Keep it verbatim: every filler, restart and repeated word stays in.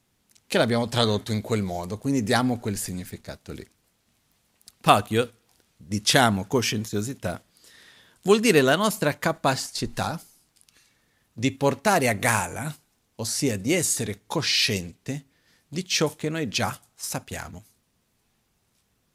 che l'abbiamo tradotto in quel modo, quindi diamo quel significato lì. Pakyo, diciamo coscienziosità, vuol dire la nostra capacità di portare a gala, ossia di essere cosciente di ciò che noi già sappiamo.